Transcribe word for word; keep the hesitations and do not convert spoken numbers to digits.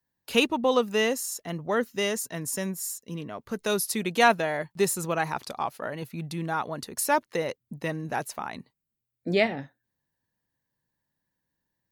capable of this and worth this. And since, you know, put those two together, this is what I have to offer. And if you do not want to accept it, then that's fine. Yeah.